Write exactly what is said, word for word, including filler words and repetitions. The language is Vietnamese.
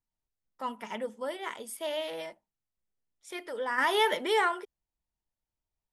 còn cả được với lại xe xe tự lái á, bạn biết không?